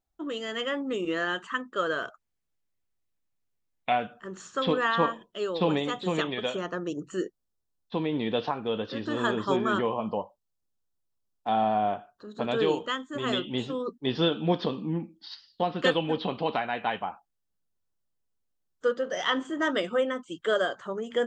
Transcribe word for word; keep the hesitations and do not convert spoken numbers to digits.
著名的那个女的唱歌的，呃，很瘦的啊。出出哎呦，出名我一下子出名女的想不起她的名字。出名女的唱歌的其对对，很实是红啊。有很多，呃，对对对，可能就但是还有你你你是出，你是木村，嗯，算是叫做跟木村拓哉那一代吧？对对对，安室奈美惠那几个的同一个